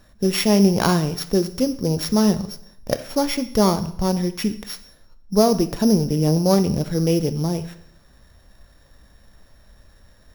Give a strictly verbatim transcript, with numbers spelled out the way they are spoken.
those shining eyes, those dimpling smiles, that flush of dawn upon her cheeks, well becoming the young morning of her maiden life.